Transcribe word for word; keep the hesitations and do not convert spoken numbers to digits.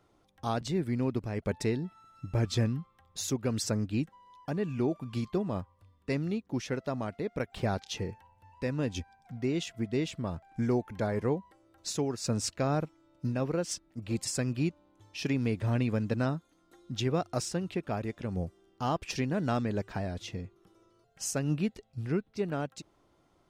આજે વિનોદભાઈ પટેલ ભજન, સુગમ સંગીત અને લોકગીતોમાં તેમની કુશળતા માટે પ્રખ્યાત છે. તેમજ દેશ વિદેશમાં લોક ડાયરો, સોળ સંસ્કાર, નવરસ ગીત સંગીત, શ્રી મેઘાણી વંદના જેવા અસંખ્ય કાર્યક્રમો આપશ્રીના નામે લખાયા છે. સંગીત, નૃત્ય, નાટ્ય